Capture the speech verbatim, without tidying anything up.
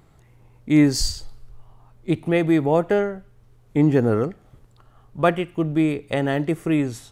is it may be water in general, but it could be an antifreeze